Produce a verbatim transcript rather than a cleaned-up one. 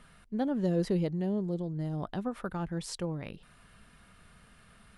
None of those who had known little Nell ever forgot her story.